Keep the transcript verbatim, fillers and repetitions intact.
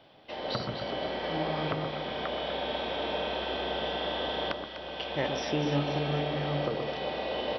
Can't see nothing right now, but